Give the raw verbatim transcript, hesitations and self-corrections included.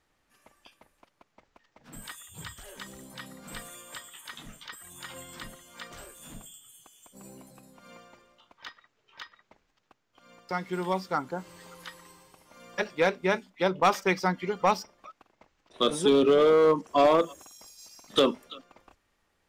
seksen kürü bas kanka. Gel gel gel gel bas seksen kürü bas. Basıyorum. Attım.